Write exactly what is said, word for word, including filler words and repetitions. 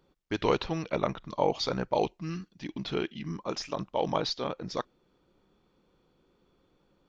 Bedeutung erlangten auch seine Bauten, die unter ihm als Landbaumeister entsagen.